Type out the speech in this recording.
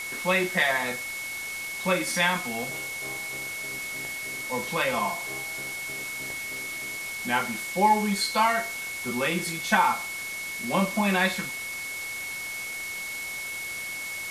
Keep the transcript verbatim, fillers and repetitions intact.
play pad, play sample, or play all. Now before we start the lazy chop, one point I should